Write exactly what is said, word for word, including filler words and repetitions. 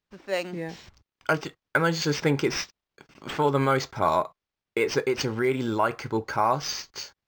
the thing. Yeah. I d- and I just think it's, for the most part, it's a, it's a really likeable cast.